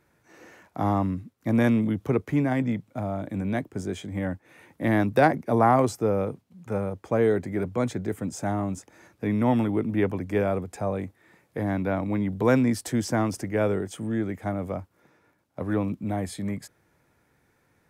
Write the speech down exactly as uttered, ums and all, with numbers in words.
Um, and then we put a P ninety uh, in the neck position here, and that allows the, the player to get a bunch of different sounds that he normally wouldn't be able to get out of a Tele. And uh, when you blend these two sounds together, it's really kind of a, a real nice, unique